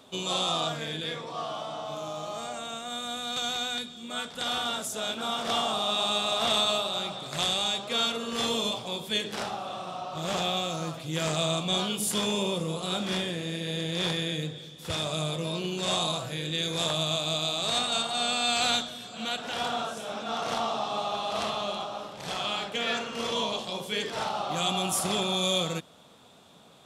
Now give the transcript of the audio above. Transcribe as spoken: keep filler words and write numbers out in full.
الله لواك متى سنراك هاك الروح فداك يا منصور أمين ثار الله لواك متى سنراك هاك الروح فداك يا منصور